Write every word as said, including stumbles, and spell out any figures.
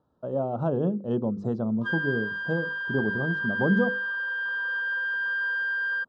할 앨범 세 장 한번 소개해 드려보도록 하겠습니다. 먼저